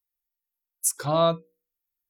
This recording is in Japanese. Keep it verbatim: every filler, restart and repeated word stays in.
使